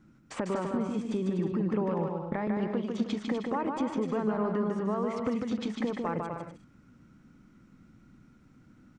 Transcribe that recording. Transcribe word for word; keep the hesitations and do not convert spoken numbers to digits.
Согласно системе Юконтрол, ранее политическая партия «Слуга народа» называлась политическая партия.